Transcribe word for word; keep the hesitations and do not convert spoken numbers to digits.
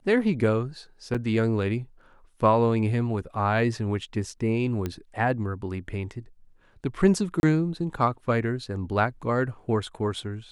"There he goes," said the young lady, following him with eyes in which disdain was admirably painted. "The prince of grooms and cockfighters and blackguard horse-coursers